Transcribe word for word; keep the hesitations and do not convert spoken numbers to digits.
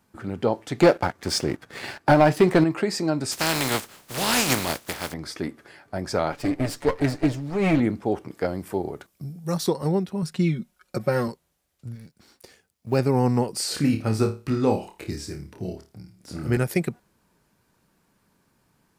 you can adopt to get back to sleep. And I think an increasing understanding of why you might be having sleep anxiety is, is, is really important going forward. Russell, I want to ask you about whether or not sleep as a block is important. Mm. I mean, I think